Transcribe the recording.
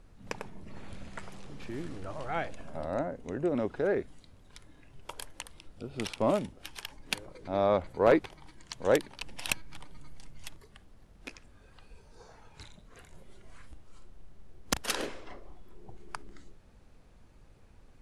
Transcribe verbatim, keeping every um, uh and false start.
Shooting, all right. All right, we're doing okay. This is fun. Uh, right, right.